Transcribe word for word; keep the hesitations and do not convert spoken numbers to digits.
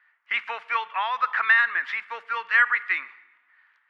He fulfilled all the commandments. He fulfilled everything.